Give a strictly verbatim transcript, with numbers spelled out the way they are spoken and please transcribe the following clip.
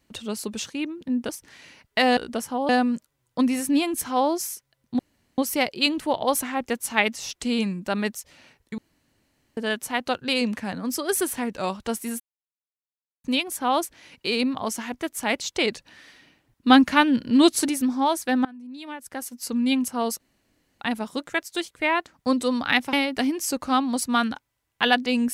hat das so beschrieben, in das, äh, das Haus. Ähm, und dieses Nirgendshaus muss ja irgendwo außerhalb der Zeit stehen, damit der Zeit dort leben kann. Und so ist es halt auch, dass dieses Nirgendshaus eben außerhalb der Zeit steht. Man kann nur zu diesem Haus, wenn man die Niemalsgasse zum Nirgendshaus einfach rückwärts durchquert. Und um einfach dahin zu kommen, muss man allerdings